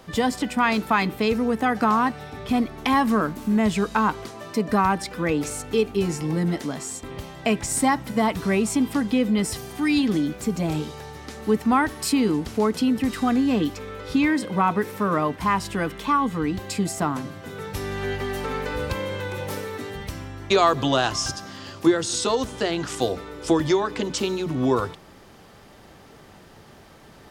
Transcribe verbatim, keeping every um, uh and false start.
just to try and find favor with our God, can ever measure up to God's grace. It is limitless. Accept that grace and forgiveness freely today. With Mark two, fourteen through twenty-eight, here's Robert Furrow, pastor of Calvary, Tucson. We are blessed. We are so thankful for your continued work.